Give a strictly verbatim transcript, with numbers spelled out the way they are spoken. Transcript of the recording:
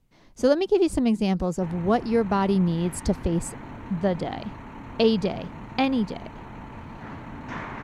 So let me give you some examples of what your body needs to face the day, a day, any day.